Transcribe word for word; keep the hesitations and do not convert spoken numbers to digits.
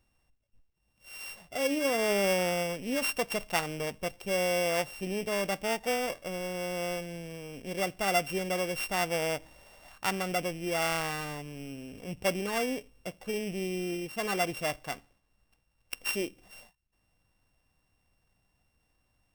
E io, io sto cercando perché ho finito da poco, ehm, in realtà l'azienda dove stavo ha mandato via mm, un po' di noi e quindi sono alla ricerca. Sì,